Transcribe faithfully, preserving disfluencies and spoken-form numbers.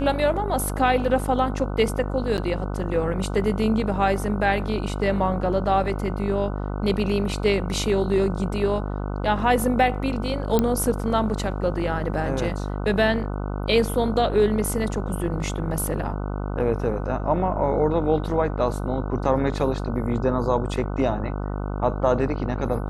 hatırlamıyorum ama Skyler'a falan çok destek oluyor diye hatırlıyorum. İşte dediğin gibi Heisenberg'i işte mangala davet ediyor. Ne bileyim işte bir şey oluyor, gidiyor. Ya Heisenberg bildiğin onu sırtından bıçakladı yani bence. Evet. Ve ben en sonda ölmesine çok üzülmüştüm mesela. Evet evet ama orada Walter White de aslında onu kurtarmaya çalıştı. Bir vicdan azabı çekti yani. Hatta dedi ki ne kadar